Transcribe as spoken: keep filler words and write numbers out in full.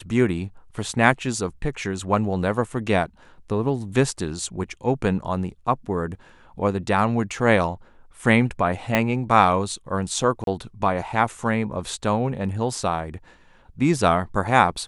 perfect beauty, for snatches of pictures one will never forget, the little vistas which open on the upward or the downward trail, framed by hanging boughs or encircled by a half-frame of stone and hillside. These are, perhaps,